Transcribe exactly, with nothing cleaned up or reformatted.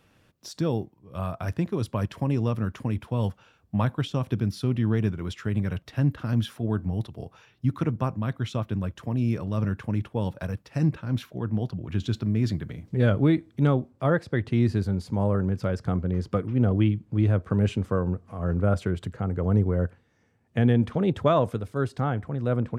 still, uh, I think it was by twenty eleven or twenty twelve, Microsoft had been so derated that it was trading at a ten times forward multiple. You could have bought Microsoft in like twenty eleven or twenty twelve at a ten times forward multiple, which is just amazing to me. Yeah, we, you know, our expertise is in smaller and mid-sized companies, but you know, we we have permission for our investors to kind of go anywhere. And in twenty twelve, for the first time, twenty eleven, twenty